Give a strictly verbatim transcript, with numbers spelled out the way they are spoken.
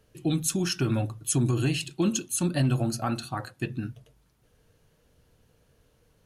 um Zustimmung zum Bericht und zum Änderungsantrag bitten.